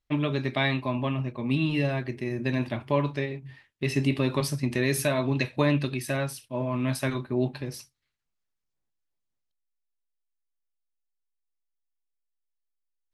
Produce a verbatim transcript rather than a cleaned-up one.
ejemplo, que te paguen con bonos de comida, que te den el transporte, ese tipo de cosas te interesa, algún descuento quizás, o no es algo que busques.